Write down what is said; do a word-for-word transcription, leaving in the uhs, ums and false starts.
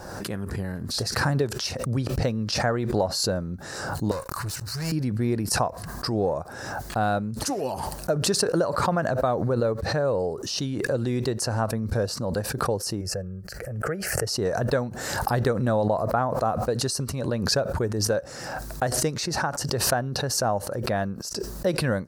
in appearance. This kind of ch- weeping cherry blossom look was really, really top drawer. Um, drawer. Uh, just a little comment about Willow Pill. She alluded to having personal difficulties and, and grief this year. I don't, I don't know a lot about that, but just something it links up with is that I think she's had to defend herself against ignorant